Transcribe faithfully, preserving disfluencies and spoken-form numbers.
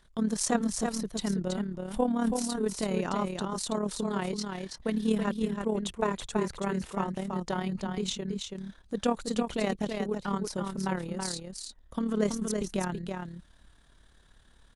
On the seventh of September, four months to a day after the sorrowful night, when he had been brought back to his grandfather in a dying condition, the doctor declared that he would answer for Marius. Convalescence began.